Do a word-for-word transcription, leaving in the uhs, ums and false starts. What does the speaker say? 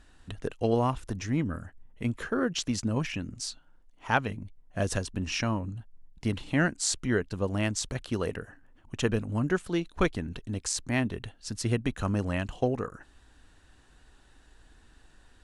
that Olaf the Dreamer encouraged these notions, having, as has been shown, the inherent spirit of a land speculator, which had been wonderfully quickened and expanded since he had become a landholder.